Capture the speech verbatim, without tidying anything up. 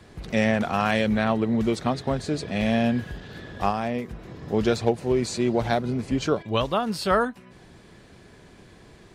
And I am now living with those consequences, and I will just hopefully see what happens in the future. Well done, sir.